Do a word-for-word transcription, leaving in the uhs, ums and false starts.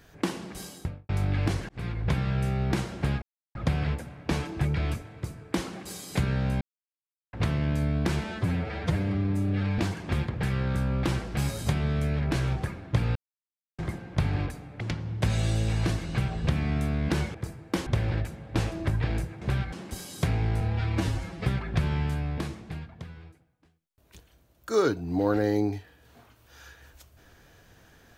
Good morning.